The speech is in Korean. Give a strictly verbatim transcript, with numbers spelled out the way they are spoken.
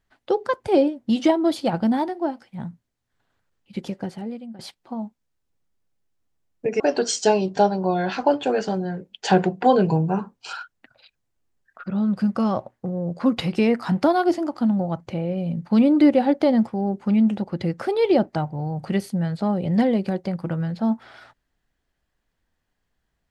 똑같아. 이 주에 한 번씩 야근하는 거야, 그냥. 이렇게까지 할 일인가 싶어. 그게 또 지장이 있다는 걸 학원 쪽에서는 잘 못 보는 건가? 그런, 그러니까, 어, 그걸 되게 간단하게 생각하는 것 같아. 본인들이 할 때는 그, 본인들도 그거 되게 큰일이었다고. 그랬으면서, 옛날 얘기할 땐 그러면서,